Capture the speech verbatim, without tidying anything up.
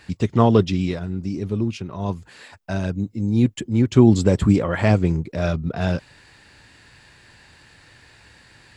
technology and the evolution of um, new new tools that we are having. Um, uh,